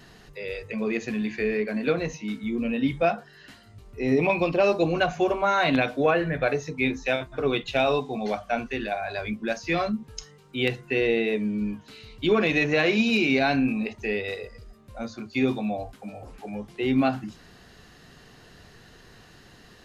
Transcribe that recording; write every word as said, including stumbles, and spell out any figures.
eh, tengo diez en el I F E de Canelones y, y uno en el I P A, eh, hemos encontrado como una forma en la cual me parece que se ha aprovechado como bastante la, la vinculación, y este y bueno, y desde ahí han, este, han surgido como, como, como temas distintos